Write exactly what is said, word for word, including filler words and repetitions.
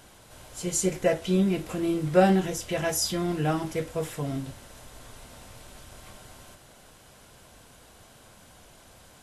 Cessez le tapping et prenez une bonne respiration lente et profonde.